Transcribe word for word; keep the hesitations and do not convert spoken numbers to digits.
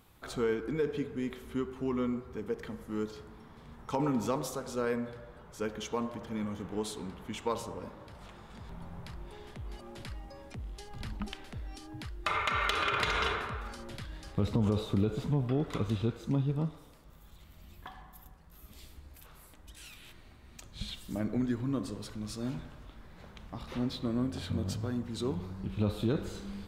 Aktuell in der Peak Week für Polen. Der Wettkampf wird kommenden Samstag sein. Seid gespannt, wir trainieren heute Brust und viel Spaß dabei. Weißt du noch, was du letztes Mal wog, als ich letztes Mal hier war? Ich meine um die hundert, sowas kann das sein. achtundneunzig, neunundneunzig, hundertzwei, irgendwie so. Wie viel hast du jetzt?